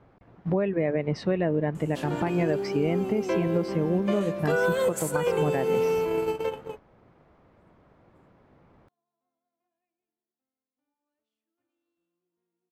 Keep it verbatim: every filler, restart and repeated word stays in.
Vuelve a Venezuela durante la campaña de Occidente, siendo segundo de Francisco Tomás Morales.